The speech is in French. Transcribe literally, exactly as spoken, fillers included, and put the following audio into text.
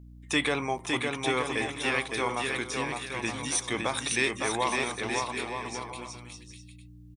Également producteur et directeur marketing des disques Barclay et Warner Music.